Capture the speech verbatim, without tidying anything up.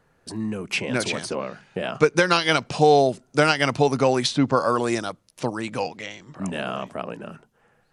no chance, no chance whatsoever. Yeah, but they're not going to pull. They're not going to pull the goalie super early in a three goal game. Probably. No, probably not.